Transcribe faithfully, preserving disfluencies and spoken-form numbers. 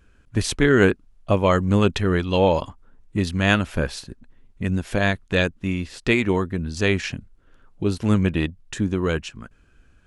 The spirit of our military law is manifested in the fact that the state organization was limited to the regiment.